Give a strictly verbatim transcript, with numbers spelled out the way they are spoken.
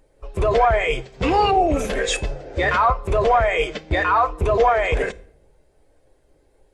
the way. Move! Get out the way. Get out the way.